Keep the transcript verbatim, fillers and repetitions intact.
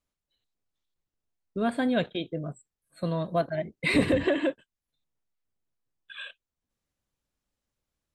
噂には聞いてます。その話題。